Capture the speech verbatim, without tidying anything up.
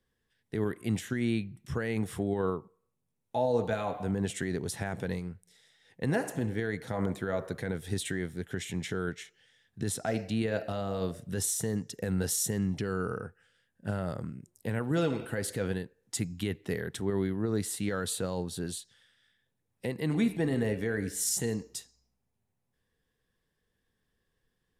They were intrigued, praying for, all about the ministry that was happening. And that's been very common throughout the kind of history of the Christian church, this idea of the sent and the sender. Um, and I really want Christ Covenant to get there, to where we really see ourselves as, and, and we've been in a very sent